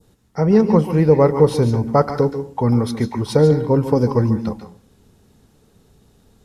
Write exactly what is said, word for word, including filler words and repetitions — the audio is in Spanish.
Habían construido barcos cenobacto con los que cruzar el golfo de Corinto.